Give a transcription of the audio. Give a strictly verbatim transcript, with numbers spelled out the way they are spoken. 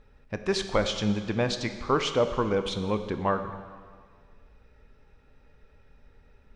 At this question, the domestic pursed up her lips and looked at Margaret.